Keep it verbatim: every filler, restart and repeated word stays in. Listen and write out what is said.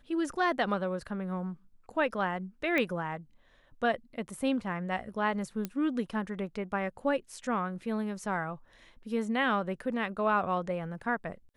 He was glad that Mother was coming home. Quite glad, very glad. But at the same time, that gladness was rudely contradicted by a quite strong feeling of sorrow, because now they could not go out all day on the carpet.